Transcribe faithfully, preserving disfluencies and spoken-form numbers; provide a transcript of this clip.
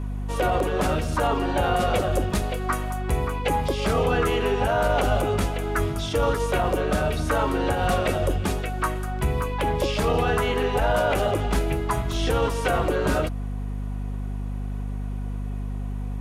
Some love, some love. Show a little love. Show some love, some love. Show a little love. Show some love.